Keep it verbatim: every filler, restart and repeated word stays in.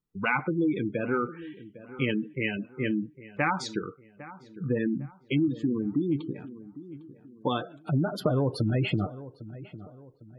rapidly and better and and and faster than any human being can. But and that's where automation. automation